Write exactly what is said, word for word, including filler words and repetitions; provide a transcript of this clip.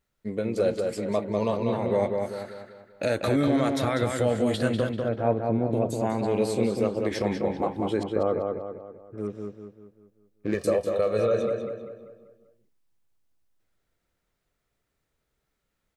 bin seit, ich mache Monaten, aber äh, kommen immer mal Tage vor, wo ich dann doch Zeit habe zum Motorradfahren, so, das ist so eine Sache, die ich schon Bock macht, muss ich sagen. Die letzte Aufgabe,